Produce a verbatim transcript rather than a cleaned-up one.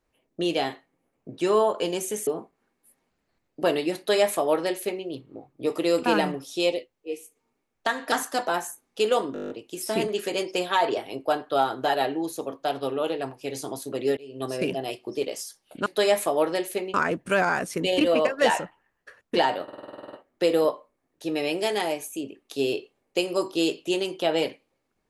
Mira, yo en ese sentido, bueno, yo estoy a favor del feminismo. Yo creo que la Ah, mujer es tan más capaz que el hombre, quizás en sí, diferentes áreas, en cuanto a dar a luz, soportar dolores, las mujeres somos superiores y no me sí. vengan a discutir eso. No Estoy a favor del no feminismo, hay pruebas científicas pero de claro, eso. claro, pero que me vengan a decir que tengo que, tienen que haber